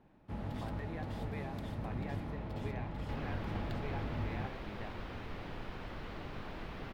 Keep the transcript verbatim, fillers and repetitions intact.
Material hobea, baliabide hobea, erantzun hobea behar dira.